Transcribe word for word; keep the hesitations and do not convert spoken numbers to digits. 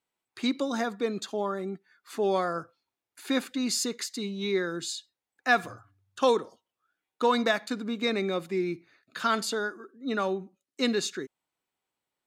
People have been touring for fifty, sixty years ever, total, going back to the beginning of the concert, you know, industry.